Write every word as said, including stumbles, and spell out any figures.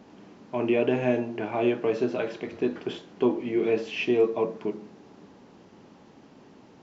on the other hand the higher prices are expected to stoke U S shale output